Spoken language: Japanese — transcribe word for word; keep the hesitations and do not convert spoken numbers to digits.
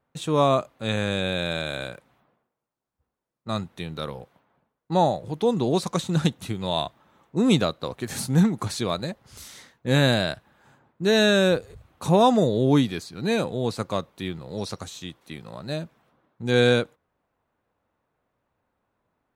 最初は、えー、なんて言うんだろう、まあほとんど大阪市内っていうのは海だったわけですね、昔はね。えー、で川も多いですよね、大阪っていうの、大阪市っていうのはね。で